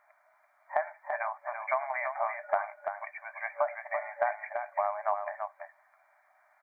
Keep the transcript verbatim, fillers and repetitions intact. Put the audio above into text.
Hempstead also strongly opposed that, which was reflected in his actions while in office.